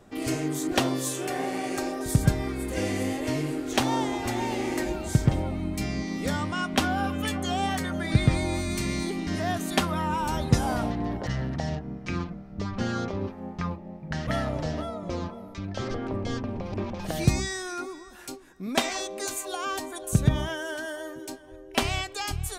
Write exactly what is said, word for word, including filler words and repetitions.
Keeps no strings, fitting your wings. You're my perfect enemy. Yes, you are, yeah. You make a slight return, and after